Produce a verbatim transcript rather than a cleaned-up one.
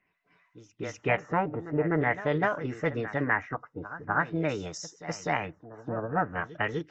Yezger Saɛid U Sliman ar tala, yufa din tameɛcuqt-is, dɣa tenna-as: A Saɛid, tessneḍ baba, err-itt